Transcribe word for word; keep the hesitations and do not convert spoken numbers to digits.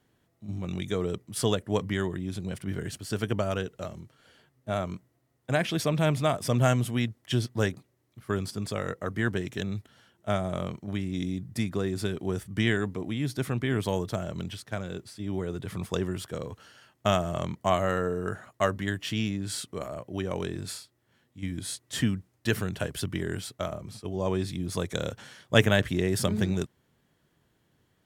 when we go to select what beer we're using, we have to be very specific about it. Um, um, and actually, sometimes not. Sometimes we just, like, for instance, our, our beer bacon, uh, we deglaze it with beer, but we use different beers all the time and just kind of see where the different flavors go. Um, our our beer cheese, uh, we always use two different types of beers. Um, so we'll always use like a like an I P A, something mm-hmm. that